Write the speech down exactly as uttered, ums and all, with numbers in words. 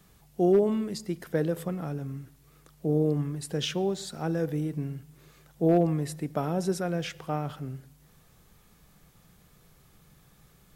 Om ist die Quelle von allem. Om ist der Schoß aller Veden. Om ist die Basis aller Sprachen.